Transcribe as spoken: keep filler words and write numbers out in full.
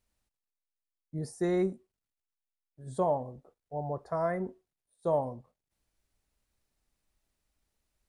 You say Zong. One more time. Zong.